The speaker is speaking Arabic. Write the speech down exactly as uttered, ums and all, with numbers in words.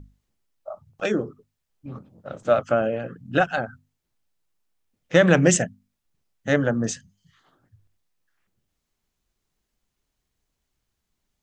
ايوه. ف... ف... لا، هي ملمسه، هي ملمسه.